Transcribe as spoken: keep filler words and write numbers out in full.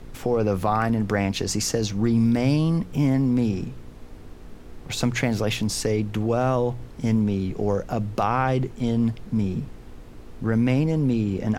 for the vine and branches. He says, remain in me. Or some translations say, dwell in me, or abide in me. Remain in me, and